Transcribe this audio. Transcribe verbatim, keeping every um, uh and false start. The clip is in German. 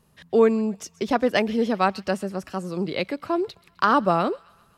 Und ich habe jetzt eigentlich nicht erwartet, dass jetzt was Krasses um die Ecke kommt. Aber